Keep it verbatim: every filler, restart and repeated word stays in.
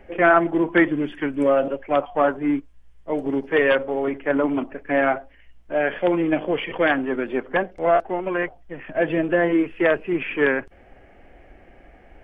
کە ئەم گروپەی دروست کردووە دەسەڵاتخوازی ئەو گروپەیە بۆ ئەوەی کە لەو منتقەیە خەونی نەخۆشی خۆیان جێبەجێ بکەن و کۆمەڵێک ئەجێندای سیاسیش